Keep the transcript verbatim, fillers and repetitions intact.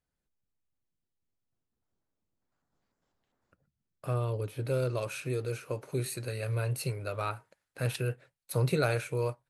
呃，我觉得老师有的时候 push 的也蛮紧的吧，但是总体来说，